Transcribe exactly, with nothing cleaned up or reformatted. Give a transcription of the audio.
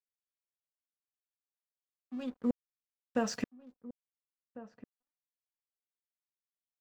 Oui, ou parce que